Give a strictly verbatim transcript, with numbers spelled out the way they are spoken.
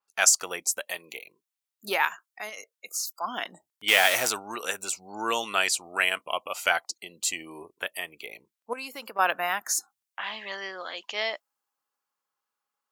escalates the end game. Yeah, it's fun. Yeah, it has a real, it has this real nice ramp up effect into the end game. What do you think about it, Max? I really like it.